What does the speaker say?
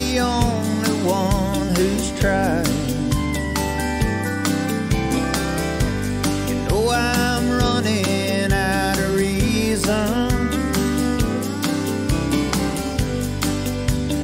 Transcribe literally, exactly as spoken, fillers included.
the only one who's tried. You know I'm running out of reason